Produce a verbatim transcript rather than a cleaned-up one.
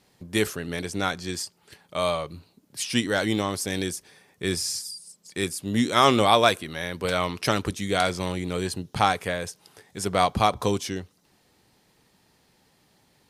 different, man. It's not just um, street rap. You know what I'm saying? It's it's it's I don't know. I like it, man. But I'm trying to put you guys on. You know, this podcast is about pop culture.